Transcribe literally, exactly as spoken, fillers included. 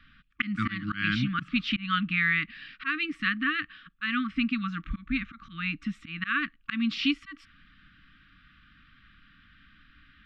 and said, okay, she must be cheating on Garrett. Having said that, I don't think it was appropriate for Khloe to say that. I mean, she said